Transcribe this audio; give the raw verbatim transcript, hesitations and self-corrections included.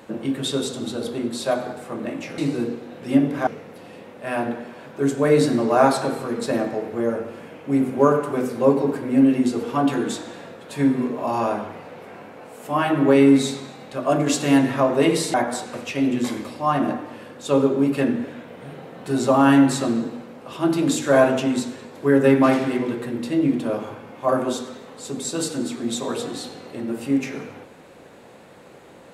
ecosystems as being separate from nature. See the, the impact. And there's ways in Alaska, for example, where we've worked with local communities of hunters to uh, find ways to understand how they see effects of changes in climate so that we can design some hunting strategies where they might be able to continue to harvest subsistence resources in the future.